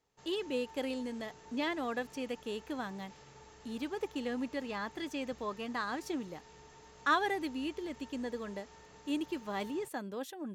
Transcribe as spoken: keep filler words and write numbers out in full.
ഈ ബേക്കറിയിൽ നിന്ന് ഞാൻ ഓർഡർ ചെയ്ത കേക്ക് വാങ്ങാൻ ഇരുപത് കിലോമീറ്റർ യാത്ര ചെയ്ത് പോകേണ്ട ആവശ്യമില്ല; അവർ അത് വീട്ടിലെത്തിക്കുന്നതുകൊണ്ട് എനിക്ക് വലിയ സന്തോഷമുണ്ട്.